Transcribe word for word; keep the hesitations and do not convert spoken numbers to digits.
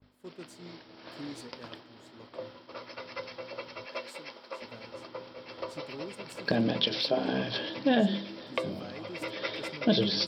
Fotoğrafı chiese Erdnusslocken. Eine Sonnenweise. Sie großen Gun match of five. Yeah. That's just